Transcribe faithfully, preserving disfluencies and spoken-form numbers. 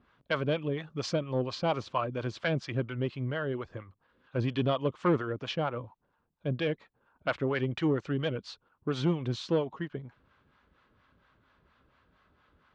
Evidently, the sentinel was satisfied that his fancy had been making merry with him, as he did not look further at the shadow, and Dick, after waiting two or three minutes, resumed his slow creeping.